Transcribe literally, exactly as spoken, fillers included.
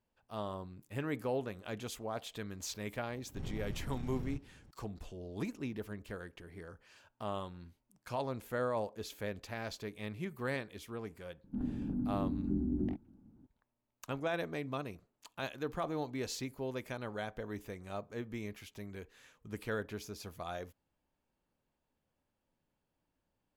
Um, Henry Golding, I just watched him in Snake Eyes, the G I. Joe movie. Completely different character here. Um, Colin Farrell is fantastic, and Hugh Grant is really good. Um, I'm glad it made money. I, there probably won't be a sequel. They kind of wrap everything up. It'd be interesting to with the characters that survive.